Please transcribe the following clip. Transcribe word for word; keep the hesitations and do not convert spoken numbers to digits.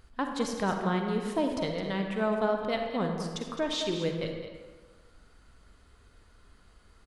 I've just got my new phaeton and I drove out at once to crush you with it.